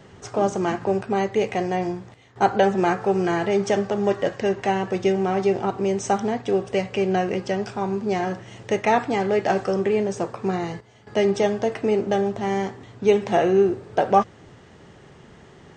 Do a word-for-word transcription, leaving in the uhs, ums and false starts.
cóสมาคมខ្មែរទៀតកាលហ្នឹងអត់ដឹងសមាគមណាទេអញ្ចឹងទៅមុជទៅធ្វើការបើយើងមកយើងអត់មានសោះណាជួលផ្ទះគេនៅអញ្ចឹងខំផ្ញើធ្វើការផ្ញើលុយឲ្យកូនរៀននៅស្រុកខ្មែរតែអញ្ចឹងទៅគ្មានដឹងថាយើងត្រូវទៅបោះ